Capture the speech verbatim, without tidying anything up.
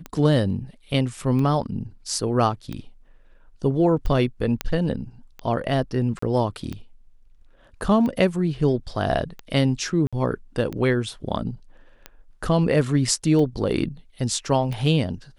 glen and from mountain so rocky, the warpipe and pennon are at Inverlochie. Come every hill-plaid and true heart that wears one, come every steel blade and strong hand